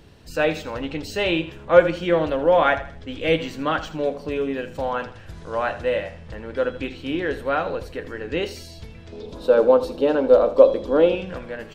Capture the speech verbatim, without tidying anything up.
sensational. And you can see over here on the right, the edge is much more clearly defined right there. And we've got a bit here as well. Let's get rid of this. So once again, I'm got, I've got the green. I'm going to